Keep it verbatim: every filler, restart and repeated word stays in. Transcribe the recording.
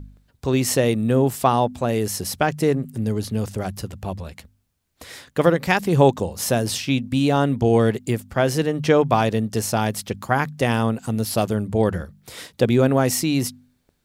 Police say no foul play is suspected and there was no threat to the public. Governor Kathy Hochul says she'd be on board if President Joe Biden decides to crack down on the southern border. W N Y C's